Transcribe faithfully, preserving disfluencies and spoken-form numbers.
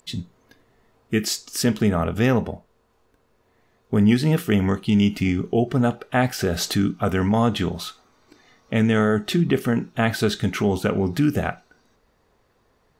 It's simply not available. When using a framework, you need to open up access to other modules. And there are two different access controls that will do that.